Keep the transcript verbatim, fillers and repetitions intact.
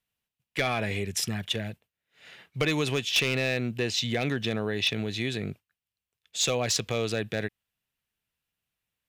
God, I hated Snapchat. But it was what Shayna and this younger generation was using. So I suppose I'd better